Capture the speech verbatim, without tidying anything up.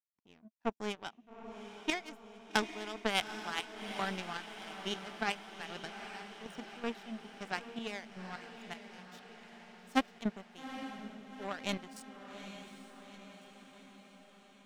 you. Hopefully it will. Here is a little bit like more nuanced the advice that I would like to have in this situation, because I hear in Lauren's message such empathy for industry.